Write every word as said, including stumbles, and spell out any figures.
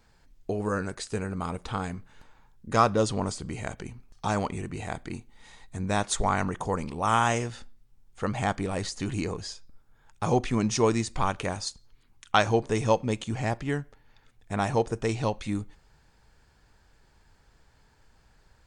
over an extended amount of time. God does want us to be happy. I want you to be happy. And that's why I'm recording live from Happy Life Studios. I hope you enjoy these podcasts. I hope they help make you happier. And I hope that they help you